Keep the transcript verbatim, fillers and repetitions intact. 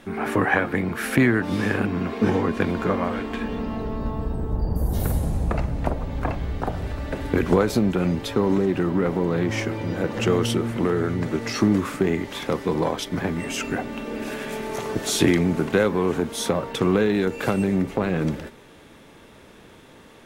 for having feared men more than God. It wasn't until later revelation that Joseph learned the true fate of the lost manuscript. It seemed the devil had sought to lay a cunning plan